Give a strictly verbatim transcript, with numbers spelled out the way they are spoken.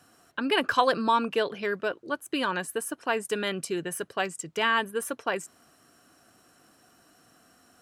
I'm going to call it mom guilt here, but let's be honest, this applies to men too. This applies to dads. This applies